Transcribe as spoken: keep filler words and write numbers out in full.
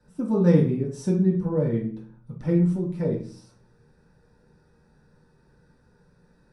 Death of a lady at Sydney Parade, a painful case.